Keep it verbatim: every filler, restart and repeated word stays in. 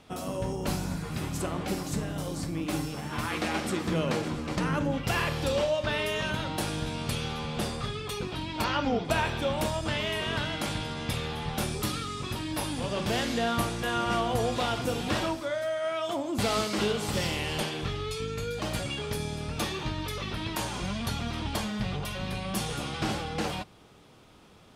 Oh, something tells me I got to go. I'm a backdoor man. I'm a backdoor man. Well, the men don't know, but the little girls understand.